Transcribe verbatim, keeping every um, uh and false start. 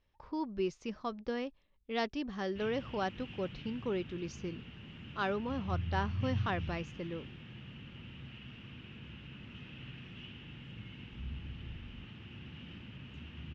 খুব বেছি শব্দই ৰাতি ভালদৰে শুৱাটো কঠিন কৰি তুলিছিল আৰু মই হতাশ হৈ সাৰ পাইছিলোঁ।